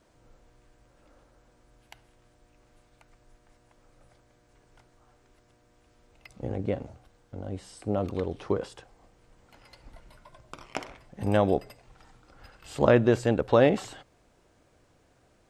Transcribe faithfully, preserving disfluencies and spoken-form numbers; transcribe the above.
And again, a nice snug little twist. And now we'll slide this into place.